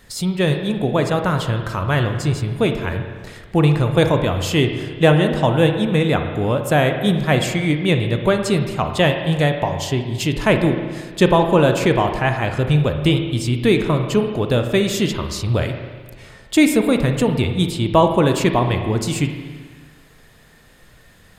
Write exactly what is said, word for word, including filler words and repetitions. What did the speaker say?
新任英国外交大臣卡麦隆进行会谈。布林肯会后表示，两人讨论英美两国在印太区域面临的关键挑战应该保持一致态度，这包括了确保台海和平稳定以及对抗中国的非市场行为。这次会谈重点议题包括了确保美国继续